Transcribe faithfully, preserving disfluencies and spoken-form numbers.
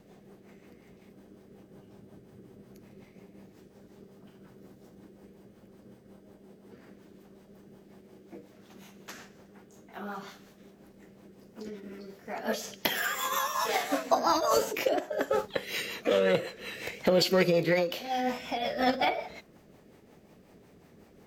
Oh, gross. Oh, God. How much more can you drink? Uh, okay.